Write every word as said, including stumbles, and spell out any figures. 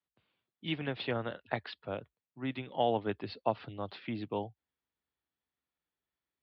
Even if you're an expert, reading all of it is often not feasible.